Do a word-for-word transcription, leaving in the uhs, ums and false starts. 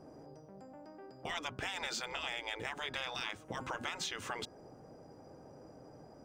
Where the pain is annoying in everyday life or prevents you from